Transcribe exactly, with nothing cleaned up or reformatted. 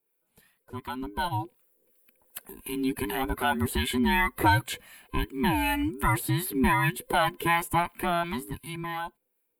Click on the ball, and you can have a conversation there, Coach at man versus marriage podcast dot com is the email.